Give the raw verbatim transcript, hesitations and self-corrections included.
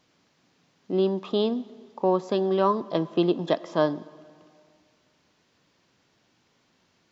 Lim Pin, Koh Seng Leong and Philip Jackson.